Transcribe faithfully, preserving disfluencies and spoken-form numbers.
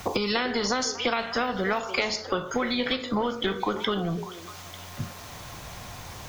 est l'un des inspirateurs de l'Orchestre Polyrythmo de Cotonou.